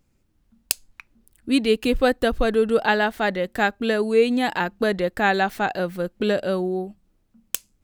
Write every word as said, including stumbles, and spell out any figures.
wuiɖekɛ ƒe teƒeɖoɖo alafa ɖeka kple ewue nye akpe ɖeka alafa eve kple ewo.